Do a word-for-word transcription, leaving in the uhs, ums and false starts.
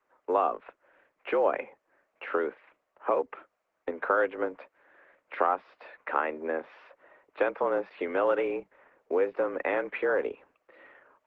love, joy, truth, hope, encouragement, trust, kindness, gentleness, humility, wisdom, and purity.